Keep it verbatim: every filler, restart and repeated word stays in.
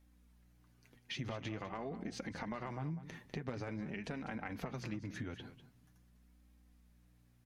Shivaji Rao ist ein Kameramann, der bei seinen Eltern ein einfaches Leben führt.